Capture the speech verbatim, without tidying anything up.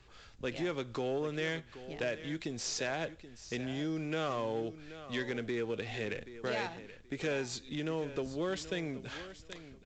Like yeah. you have a goal like in there goal that yeah. you can set, you can set and you know, you know you're going to be able to hit it, right? Yeah. Because, you know, because, the worst you know, thing, the worst thing